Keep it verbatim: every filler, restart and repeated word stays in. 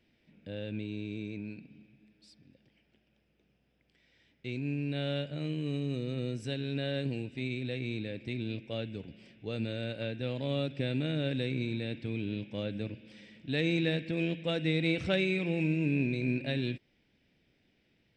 آمين. بسم الله. إنا أنزلناه في ليلة القدر وما أدراك ما ليلة القدر ليلة القدر خير من ألف